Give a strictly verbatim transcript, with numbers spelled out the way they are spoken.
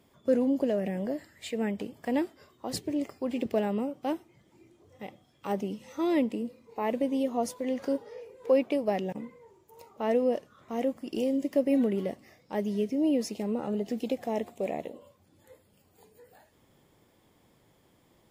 இப்போ ரூம்குள்ளே வராங்க சிவாண்டி. கண்ணா ஹாஸ்பிட்டலுக்கு கூட்டிகிட்டு போகலாமாப்பா? ஆதி ஆ ஆண்டி, பார்வதியை ஹாஸ்பிட்டலுக்கு போயிட்டு வரலாம். பாருவை பாருக்கு ஏந்துக்கவே முடியல. அது எதுவுமே யோசிக்காமல் அவளை தூக்கிட்டு காருக்கு போகிறாரு.